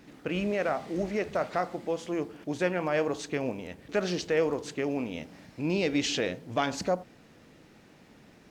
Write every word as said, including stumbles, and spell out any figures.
primjera uvjeta kako posluju u zemljama Europske unije. Tržište Europske unije nije više vanjska